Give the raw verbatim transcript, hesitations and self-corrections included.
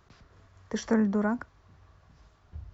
ты что ли дурак